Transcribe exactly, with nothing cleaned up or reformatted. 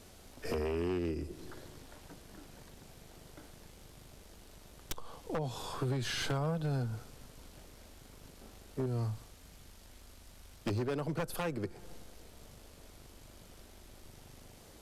Hey. Och, wie schade. Ja. Hier wäre noch ein Platz frei gewesen.